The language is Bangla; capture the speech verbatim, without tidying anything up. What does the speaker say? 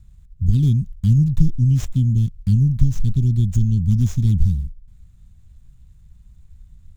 বলেন অনূর্ধ্ব উনিশ কিংবা অনূর্ধ্ব সতেরোদের জন্য বিদেশিরাই ভালো।